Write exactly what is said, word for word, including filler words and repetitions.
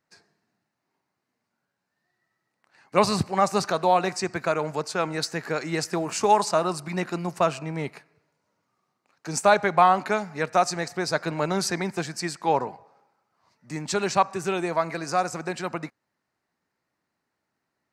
Vreau să spun astăzi că a doua lecție pe care o învățăm este că este ușor să arăți bine când nu faci nimic. Când stai pe bancă, iertați-mi expresia, când mănânci semință și ții scorul. Din cele șapte zile de evangelizare să vedem cine predică.